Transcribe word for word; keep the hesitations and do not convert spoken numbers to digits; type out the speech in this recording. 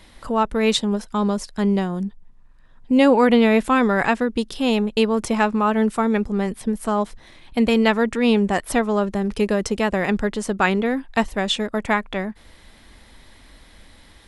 cooperation was almost unknown. No ordinary farmer ever became able to have modern farm implements himself, and they never dreamed that several of them could go together and purchase a binder, a thresher, or tractor.